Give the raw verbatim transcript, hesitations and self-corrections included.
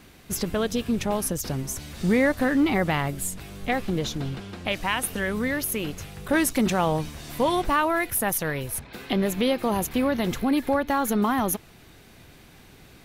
stability control systems, rear curtain airbags, air conditioning, a pass-through rear seat, cruise control, full power accessories, and this vehicle has fewer than twenty-four thousand miles.